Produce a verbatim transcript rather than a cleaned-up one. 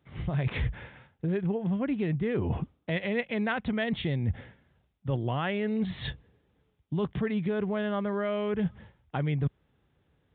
Like, what are you going to do? And, and and not to mention, the Lions look pretty good winning on the road. I mean, the